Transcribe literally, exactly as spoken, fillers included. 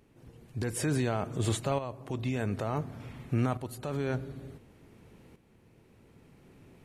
Decyzja została podjęta na podstawie